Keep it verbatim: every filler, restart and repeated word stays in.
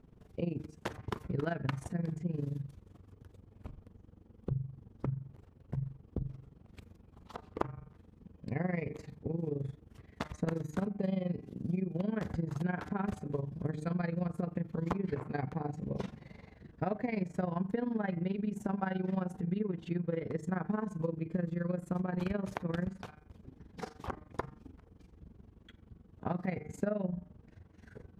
eight, eleven, seventeen. All right. Ooh. So something you want is not possible, or somebody wants something from you that's not possible. Okay, so I'm feeling like maybe somebody wants to be with you, but it's not possible because you're with somebody else, Taurus. Okay, so